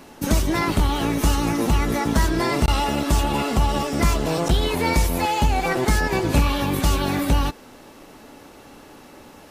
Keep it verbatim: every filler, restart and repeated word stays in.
With my hands, hands, hands above my head, head, head, like Jesus said I'm gonna dance, dance, dance.